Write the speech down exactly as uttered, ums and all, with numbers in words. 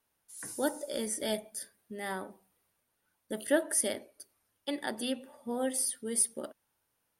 What is it, now? the brook said, in a deep hoarse whisper.